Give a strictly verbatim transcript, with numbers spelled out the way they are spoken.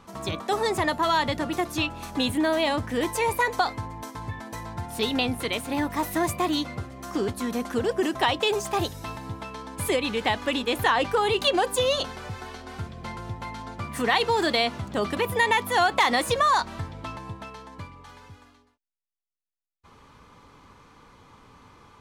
ジェット噴射のパワーで飛び立ち、水の上を空中散歩。水面スレスレを滑走したり、空中でくるくる回転したり、スリルたっぷりで最高に気持ちいい。フライボードで特別な夏を楽しもう。